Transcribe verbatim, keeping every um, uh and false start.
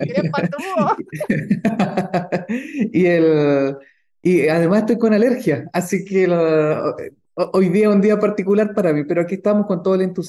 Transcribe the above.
Eres patúo. Y, el, y además estoy con alergia, así que la- ho- hoy día es un día particular para mí, pero aquí estamos con todo el entusiasmo.